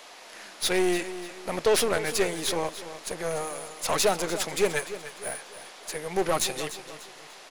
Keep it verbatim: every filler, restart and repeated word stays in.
所以，那么多数人呢建议说，这个朝向这个重建的，哎，这个目标前进。